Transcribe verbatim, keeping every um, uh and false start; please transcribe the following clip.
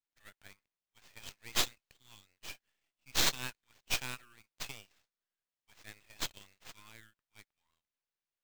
dripping with his recent plunge, he sat with chattering teeth within his unfired wigwam.